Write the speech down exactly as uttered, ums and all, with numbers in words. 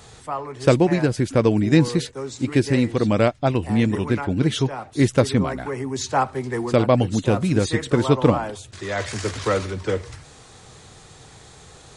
Salvó vidas estadounidenses y que se informará a los miembros del Congreso esta semana. Salvamos muchas vidas, expresó Trump.